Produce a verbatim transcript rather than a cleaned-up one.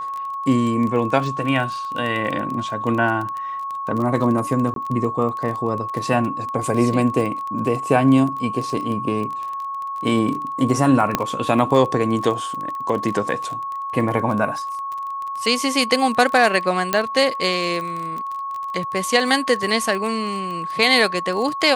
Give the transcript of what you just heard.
Y me preguntaba si tenías, eh, no sé, alguna, alguna recomendación de videojuegos que hayas jugado, que sean Sí. preferiblemente de este año y que se, y que y, y que sean largos, o sea, no juegos pequeñitos, eh, cortitos de estos, que me recomendarás. Sí, sí, sí, tengo un par para recomendarte. em, especialmente, ¿tenés algún género que te guste